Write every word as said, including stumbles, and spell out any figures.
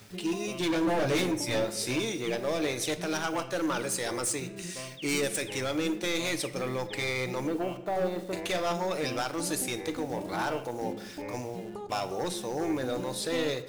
Aquí llegando a Valencia, sí, llegando a Valencia están las aguas termales, se llama así, y efectivamente es eso, pero lo que no me gusta es, es que abajo el barro se siente como raro, como, como baboso, húmedo, no sé,